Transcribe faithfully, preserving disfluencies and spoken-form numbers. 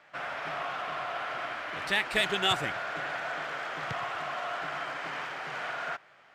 Attack came to nothing.